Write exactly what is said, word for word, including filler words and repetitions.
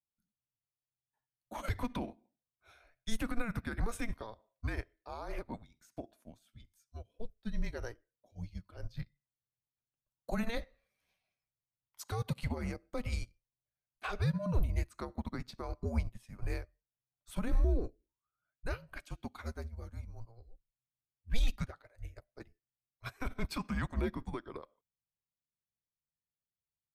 怖いこと言いたくなるときありませんかね。I have a weak spot for sweets. もう本当に目がない。こういう感じ。これね、使うときはやっぱり食べ物にね、使うことが一番多いんですよね。それも、なんかちょっと体に悪いもの、ウィークだからね、やっぱり。ちょっと良くないことだから。